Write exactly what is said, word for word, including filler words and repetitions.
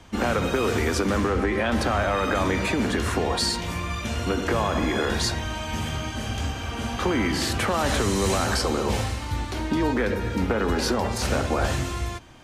Compatibility is a member of the Anti-Aragami Punitive Force, the God Eaters. Please try to relax a little. You'll get better results that way.